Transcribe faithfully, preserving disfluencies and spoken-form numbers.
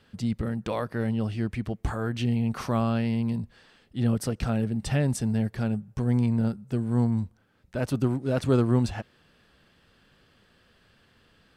deeper and darker, and you'll hear people purging and crying, and you know, it's like kind of intense, and they're kind of bringing the, the room. That's what the that's where the room's.